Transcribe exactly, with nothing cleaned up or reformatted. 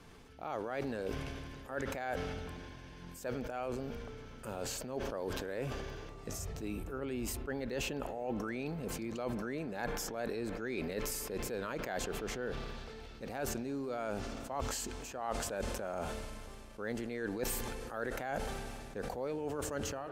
Ah, riding the Arctic Cat seven thousand uh, Snow Pro today. It's the early spring edition, all green. If you love green, that sled is green. It's it's an eye catcher for sure. It has the new uh, Fox shocks that uh, were engineered with Arctic Cat. They're coilover front shocks.